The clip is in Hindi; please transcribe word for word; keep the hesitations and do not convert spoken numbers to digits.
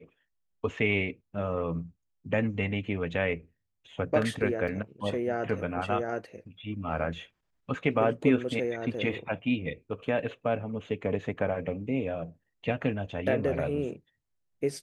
उसे दंड देने की बजाय बख्श स्वतंत्र दिया था, करना और मुझे याद पवित्र है, मुझे बनाना। याद है। जी महाराज। उसके बाद भी बिल्कुल उसने मुझे ऐसी याद है वो। चेष्टा की है, तो क्या इस बार हम उसे कड़े से कड़ा दंड दें या क्या करना चाहिए दंड महाराज नहीं, उसे? इस